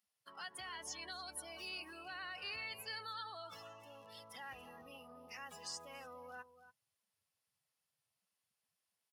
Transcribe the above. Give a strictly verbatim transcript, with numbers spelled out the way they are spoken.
私のセリフはいつもタイミング外して終わる